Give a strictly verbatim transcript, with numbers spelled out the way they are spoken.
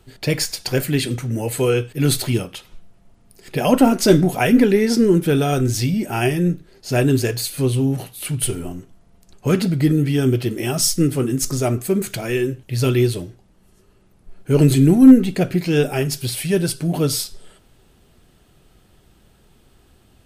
Text trefflich und humorvoll illustriert. Der Autor hat sein Buch eingelesen und wir laden Sie ein, seinem Selbstversuch zuzuhören. Heute beginnen wir mit dem ersten von insgesamt fünf Teilen dieser Lesung. Hören Sie nun die Kapitel eins bis vier des Buches